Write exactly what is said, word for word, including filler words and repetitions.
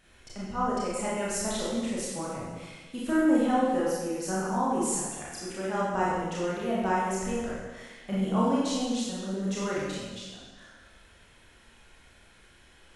And politics had no special interest for him. He firmly held those views on all these subjects, which were held by the majority and by his paper, and he only changed them when the majority changed them.